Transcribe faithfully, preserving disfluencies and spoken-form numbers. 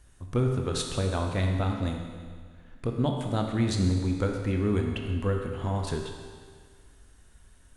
Both of us played our game badly, but not for that reason will we both be ruined and broken-hearted.